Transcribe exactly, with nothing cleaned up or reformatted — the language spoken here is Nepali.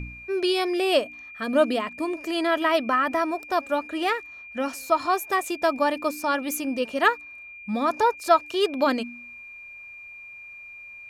बिएमले हाम्रो भ्याकुम क्लिनरलाई बाधामुक्त प्रक्रिया र सहजतासित गरेको सर्भिसिङ देखेर म त चकित बनेँ।